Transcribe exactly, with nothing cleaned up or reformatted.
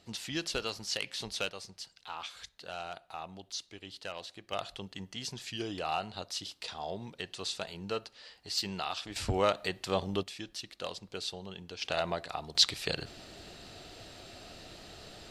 zweitausendvier, zweitausendsechs und zweitausendacht äh, Armutsberichte herausgebracht und in diesen vier Jahren hat sich kaum etwas verändert. Es sind nach wie vor etwa hundertvierzigtausend Personen in der Steiermark armutsgefährdet.